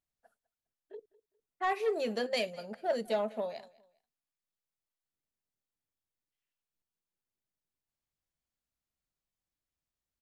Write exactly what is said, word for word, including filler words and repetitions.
他是你的哪门课的教授呀？